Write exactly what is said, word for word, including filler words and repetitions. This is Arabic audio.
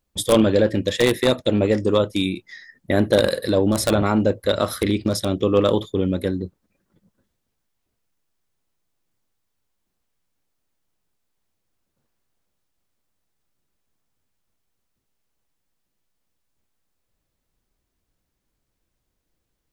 مستوى المجالات، انت شايف ايه اكتر مجال دلوقتي؟ يعني انت لو مثلا عندك اخ ليك مثلا تقول له لا ادخل المجال ده.